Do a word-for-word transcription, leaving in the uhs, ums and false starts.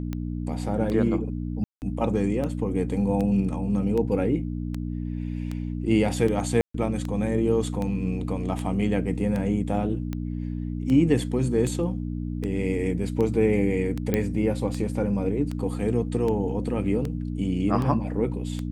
pasar ahí Entiendo. un, un par de días porque tengo un, a un amigo por ahí y hacer, hacer planes con ellos, con, con la familia que tiene ahí y tal. Y después de eso, eh, después de tres días o así estar en Madrid, coger otro, otro avión y irme a Ajá. Marruecos.